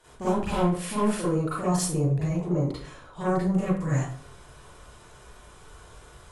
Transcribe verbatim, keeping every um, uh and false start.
walking fearfully across the embankment, holding their breath.